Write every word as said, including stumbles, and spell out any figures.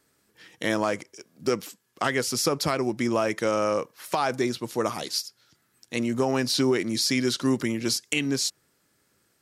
And like the, I guess the subtitle would be like uh, five days before the heist. And you go into it and you see this group and you're just in this